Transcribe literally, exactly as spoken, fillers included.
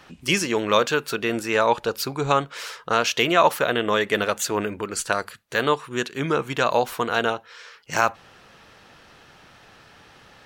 Diese jungen Leute, zu denen sie ja auch dazugehören, stehen ja auch für eine neue Generation im Bundestag. Dennoch wird immer wieder auch von einer, ja,